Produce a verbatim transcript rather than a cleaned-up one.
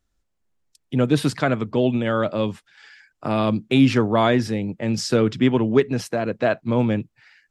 you know, this was kind of a golden era of um, Asia rising. And so to be able to witness that at that moment,